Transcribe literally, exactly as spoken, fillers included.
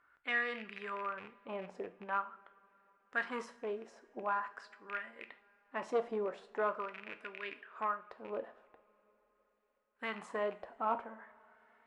Arinbjorn answered not, but his face waxed red, as if he were struggling with a weight hard to lift. Then said to Otter,